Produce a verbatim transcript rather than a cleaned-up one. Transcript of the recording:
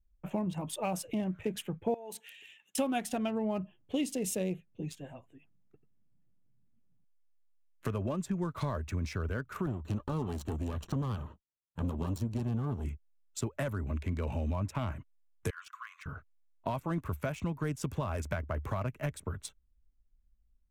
platforms, helps us and picks for polls. Until next time, everyone, please stay safe, please stay healthy. For the ones who work hard to ensure their crew can always go the extra mile, and the ones who get in early so everyone can go home on time, there's Grainger, offering professional-grade supplies backed by product experts